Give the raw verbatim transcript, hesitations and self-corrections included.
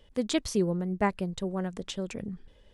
The gypsy woman beckoned to one of the children.